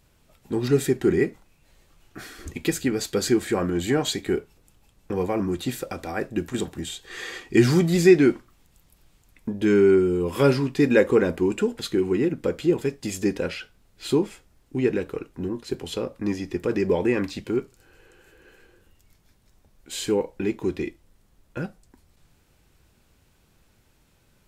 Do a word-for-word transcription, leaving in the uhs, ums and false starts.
Donc je le fais peler. Et qu'est-ce qui va se passer au fur et à mesure? C'est que on va voir le motif apparaître de plus en plus. Et je vous disais de, de rajouter de la colle un peu autour, parce que vous voyez, le papier, en fait, il se détache. Sauf où il y a de la colle. Donc c'est pour ça, n'hésitez pas à déborder un petit peu sur les côtés. Hein?